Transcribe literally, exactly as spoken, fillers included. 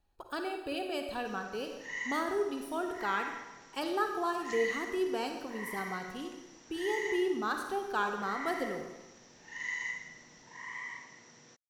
અને pay method માટે મારું ડીફોલ્ટ કાર્ડ એલ્લાક્વાઈ દેહાતી બેંક વિઝામાંથી પીએનબી માસ્ટરકાર્ડમાં બદલો.